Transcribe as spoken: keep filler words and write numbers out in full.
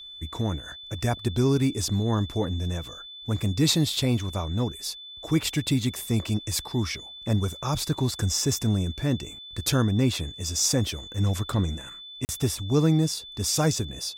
Corner. Adaptability is more important than ever. When conditions change without notice, quick strategic thinking is crucial. And with obstacles consistently impending, determination is essential in overcoming them. It's this willingness, decisiveness,